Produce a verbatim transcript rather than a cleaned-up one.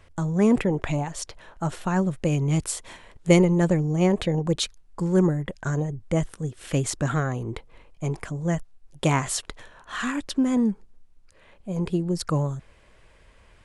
A lantern passed, a file of bayonets, then another lantern which glimmered on a deathly face behind, and Colette gasped, "Hartmann!" and he was gone.